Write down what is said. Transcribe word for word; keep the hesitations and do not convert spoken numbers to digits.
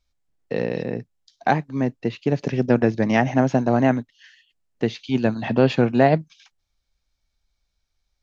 آه، اجمد تشكيله في تاريخ الدوري الاسباني. يعني احنا مثلا لو هنعمل تشكيله من حداشر لاعب،